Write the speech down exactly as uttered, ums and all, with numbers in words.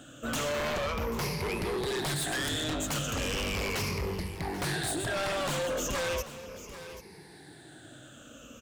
No.